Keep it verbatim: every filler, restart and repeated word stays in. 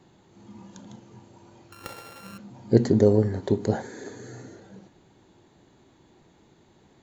Это довольно тупо.